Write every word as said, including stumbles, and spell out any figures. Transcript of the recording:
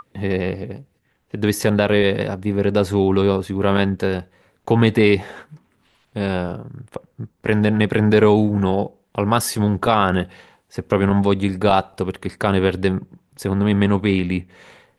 E se dovessi andare a vivere da solo, io sicuramente come te eh, fa- prende- ne prenderò uno, al massimo un cane, se proprio non voglio il gatto, perché il cane perde, secondo me, meno peli.